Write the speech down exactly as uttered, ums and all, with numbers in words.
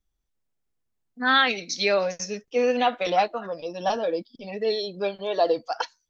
Ay, Dios, es que es una pelea con Venezuela sobre quién es el dueño de la arepa.